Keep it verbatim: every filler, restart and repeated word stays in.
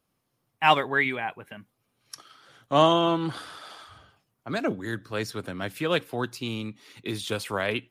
Albert, where are you at with him? Um, I'm at a weird place with him. I feel like fourteen is just right.